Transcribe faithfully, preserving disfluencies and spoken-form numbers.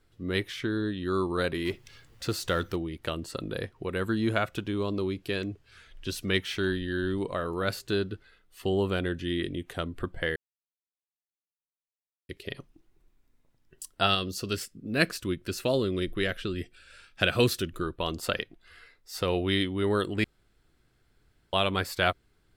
make sure you're ready to start the week on Sunday. Whatever you have to do on the weekend, just make sure you are rested, full of energy, and you come prepared to camp. Um, so this next week, this following week, we actually had a hosted group on site. So we, we weren't leaving. A lot of my staff